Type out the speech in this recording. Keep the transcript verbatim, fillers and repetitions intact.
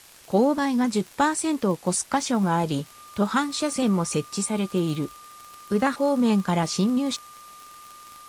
勾配が じゅっパーセント を超す箇所があり、途半車線も設置されている。宇田方面から進入し、